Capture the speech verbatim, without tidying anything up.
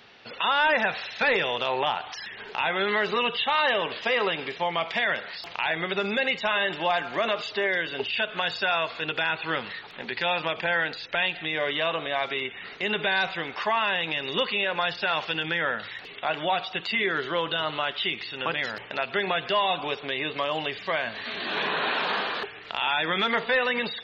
I have failed a lot. I remember as a little child failing before my parents. I remember the many times where I'd run upstairs and shut myself in the bathroom. And because my parents spanked me or yelled at me, I'd be in the bathroom crying and looking at myself in the mirror. I'd watch the tears roll down my cheeks in the what? mirror. And I'd bring my dog with me. He was my only friend. I remember failing in